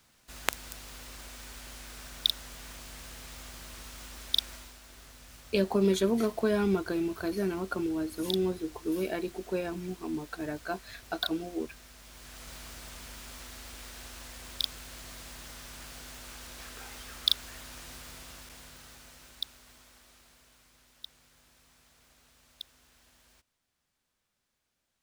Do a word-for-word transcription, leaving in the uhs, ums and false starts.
Yakomeje avuga ko yahamagaye umukazana we akamubaza aho umwuzukuru we ari kuko yamuhamagaraga akamubura.